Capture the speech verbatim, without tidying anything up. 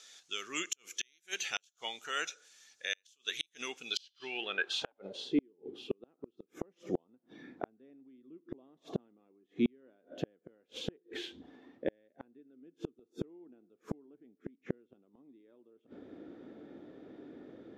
The root of David has conquered, uh, so that he can open the scroll and its seven seals. So that was the first one. And then we looked last time I was here at uh, verse six. Uh, and in the midst of the throne and the four living creatures and among the elders,